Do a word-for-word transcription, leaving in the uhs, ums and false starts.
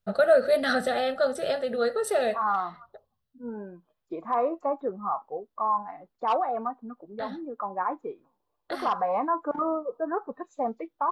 Có có lời khuyên nào cho em không chứ em thấy đuối quá trời. À, ừm, chị thấy cái trường hợp của con à, cháu em á thì nó cũng giống như con gái chị. Tức là bé nó cứ nó rất là thích xem TikTok